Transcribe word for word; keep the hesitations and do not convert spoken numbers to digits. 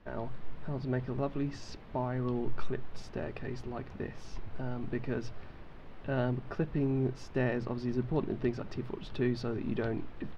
Now, how to make a lovely spiral clipped staircase like this, um, because um, clipping stairs obviously is important in things like Team Fortress two, so that you don't, if